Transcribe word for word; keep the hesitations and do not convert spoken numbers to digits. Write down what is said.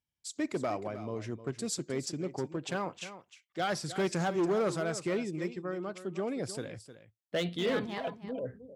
Speak About Why Moser participates in the Corporate Challenge. Guys, it's great to have you with us on Ask Yeti, and thank you very much for joining us today. Thank you.